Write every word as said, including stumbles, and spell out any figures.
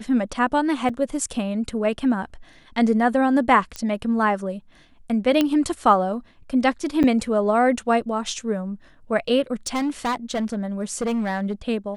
him a tap on the head with his cane to wake him up, and another on the back to make him lively, and bidding him to follow, conducted him into a large whitewashed room, where eight or ten fat gentlemen were sitting round a table.